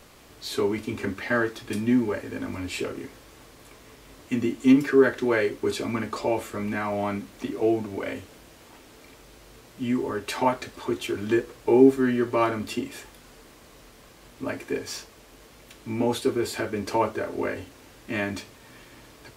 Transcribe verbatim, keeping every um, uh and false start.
so we can compare it to the new way that I'm going to show you. In the incorrect way, which I'm going to call from now on the old way, you are taught to put your lip over your bottom teeth, like this. Most of us have been taught that way, and the